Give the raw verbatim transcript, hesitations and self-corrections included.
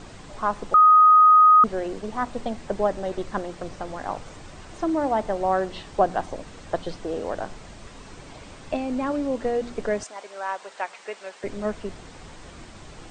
possible injury, we have to think that the blood may be coming from somewhere else, somewhere like a large blood vessel, such as the aorta. And now we will go to the gross anatomy lab with Doctor Good Murphy.